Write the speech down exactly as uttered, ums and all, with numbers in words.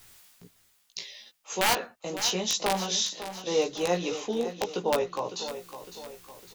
Foar- en tsjinstanners reagearje fûl op de boykot.